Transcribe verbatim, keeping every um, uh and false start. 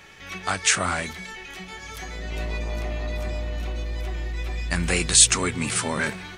I tried. And they destroyed me for it.